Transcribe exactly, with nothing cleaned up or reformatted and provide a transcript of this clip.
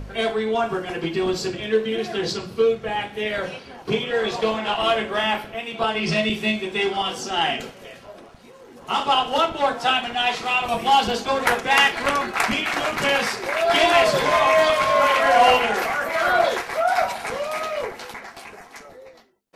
Everyone, we're going to be doing some interviews. There's some food back there. Peter is going to autograph anybody's anything that they want signed. How about one more time a nice round of applause? Let's go to the back room. Pete Lucas, Guinness World Record holder.